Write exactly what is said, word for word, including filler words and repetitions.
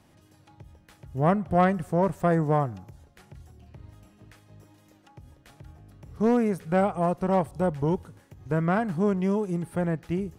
one point four five one. Who is the author of the book The Man Who Knew Infinity